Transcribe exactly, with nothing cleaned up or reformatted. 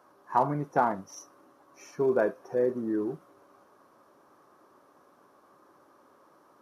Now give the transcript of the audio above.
How many times should I tell you?